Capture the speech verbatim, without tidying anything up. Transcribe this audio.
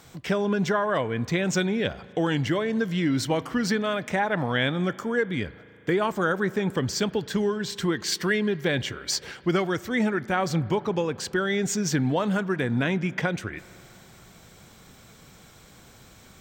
Kilimanjaro in Tanzania, or enjoying the views while cruising on a catamaran in the Caribbean. They offer everything from simple tours to extreme adventures, with over three hundred thousand bookable experiences in one hundred ninety countries.